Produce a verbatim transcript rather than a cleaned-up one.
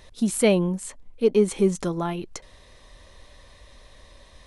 He sings, it is his delight.